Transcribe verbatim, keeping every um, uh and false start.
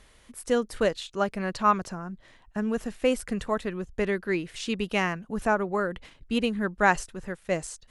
It still twitched like an automaton, and with a face contorted with bitter grief, she began, without a word, beating her breast with her fist.